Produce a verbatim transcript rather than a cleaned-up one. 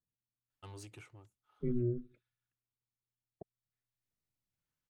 Musikgeschmack. Mhm.